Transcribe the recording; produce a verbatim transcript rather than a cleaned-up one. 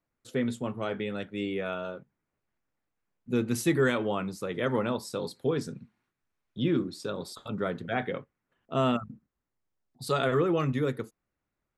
famous one probably being like the uh, the the cigarette one is like everyone else sells poison, you sell sun-dried tobacco. Um, so I really want to do like a